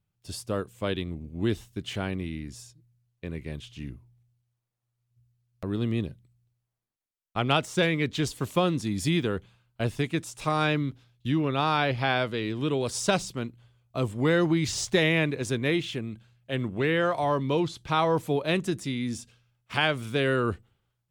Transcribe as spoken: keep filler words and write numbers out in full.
to start fighting with the Chinese and against you. I really mean it. I'm not saying it just for funsies either. I think it's time you and I have a little assessment of where we stand as a nation and where our most powerful entities have their